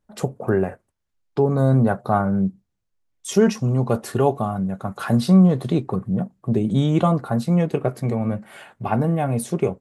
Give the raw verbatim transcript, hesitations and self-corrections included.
초콜릿 또는 약간 술 종류가 들어간 약간 간식류들이 있거든요. 근데 이런 간식류들 같은 경우는 많은 양의 술이